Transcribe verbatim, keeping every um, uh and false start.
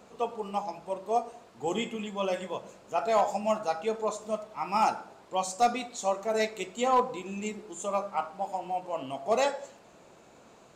বন্ধুত্বপূৰ্ণ সম্পৰ্ক গঢ়ি তুলিব লাগিব যাতে অসমৰ জাতীয় প্ৰশ্নত আমাৰ প্ৰস্তাৱিত চৰকাৰে কেতিয়াও দিল্লীৰ ওচৰত আত্মসমৰ্পণ নকৰে।